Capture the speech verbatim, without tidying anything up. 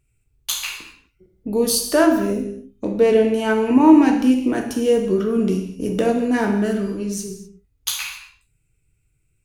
Gustave obedo niang mo madit ma tye Burundi i dog nam me Ruizi.